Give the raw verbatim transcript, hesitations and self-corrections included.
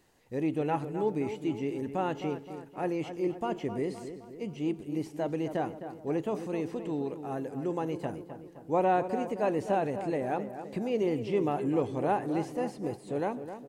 Irridu naħdmu biex tiġi il-paċi għaliex il-paċi biss iġġib l-istabilità u li toffri futur għall-umanità. Wara kritika li saret leha, kmieni l-ġimgħa l-oħra l-istess Metsola